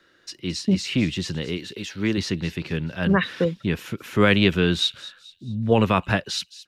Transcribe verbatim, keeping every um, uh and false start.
is is huge, isn't it? It's it's really significant, and Massive. you know, for, for any of us, one of our pets